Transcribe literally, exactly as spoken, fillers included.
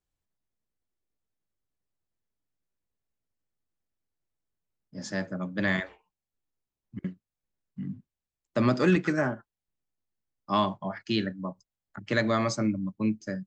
يا ساتر ربنا يعين. مم. مم. طب ما تقول لي كده. اه او احكي لك بقى. احكي لك بقى مثلا لما كنت